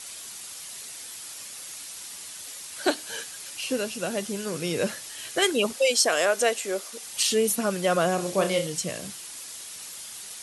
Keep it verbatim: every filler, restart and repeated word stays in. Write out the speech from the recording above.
是的，是的，还挺努力的。那你会想要再去吃一次他们家吗？他们关店之前？